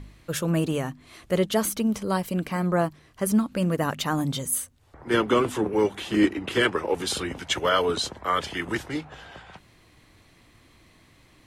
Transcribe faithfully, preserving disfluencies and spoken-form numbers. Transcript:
social media that adjusting to life in Canberra has not been without challenges. Now I'm going for a walk here in Canberra. Obviously the chihuahuas aren't here with me.